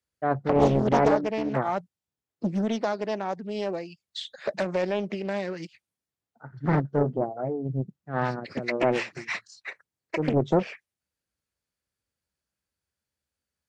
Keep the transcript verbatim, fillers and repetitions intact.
या फिर Yuri Gagarin Valentina. आद यूरी गागरिन आदमी है भाई। वैलेंटीना है भाई। हाँ तो क्या भाई, हाँ चलो वैलेंटीना। तुम पूछो।